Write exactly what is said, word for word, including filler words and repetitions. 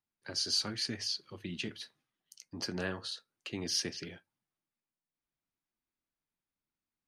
as the Sosis of Egypt, and to Nous, king of Scythia.